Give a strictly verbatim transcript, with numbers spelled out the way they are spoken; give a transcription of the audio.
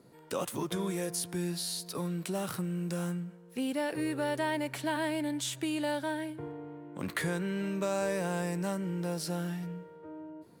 Dort, wo du jetzt bist, und lachen dann wieder über deine kleinen Spielereien und können beieinander sein.